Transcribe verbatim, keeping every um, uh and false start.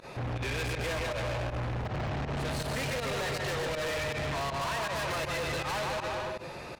Do this together. So speaking of the next giveaway, uh, I have some ideas that I